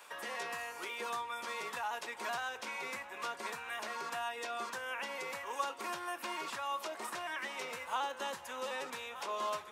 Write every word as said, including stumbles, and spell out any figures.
ويوم ميلادك اكيد ما كنا الا يوم عيد والكل في شوفك سعيد هذا التويمي فوق